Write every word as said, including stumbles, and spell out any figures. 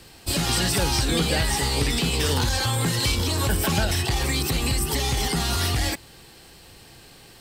This is got zero deaths and forty-two kills.